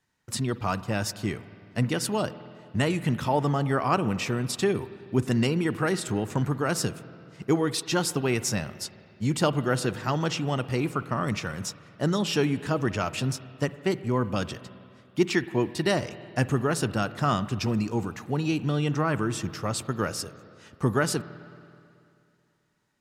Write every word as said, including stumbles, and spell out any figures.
It's in your podcast queue. And guess what? Now you can call them on your auto insurance too with the Name Your Price tool from Progressive. It works just the way it sounds. You tell Progressive how much you want to pay for car insurance, and they'll show you coverage options that fit your budget. Get your quote today at Progressive dot com to join the over twenty-eight million drivers who trust Progressive. Progressive.